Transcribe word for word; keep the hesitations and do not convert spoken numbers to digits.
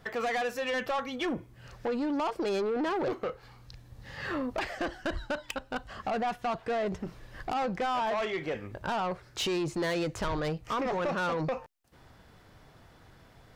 Because I gotta sit here and talk to you. Well, you love me and you know it. Oh, that felt good. Oh, God. That's all you're getting. Oh, geez, now you tell me. I'm going home.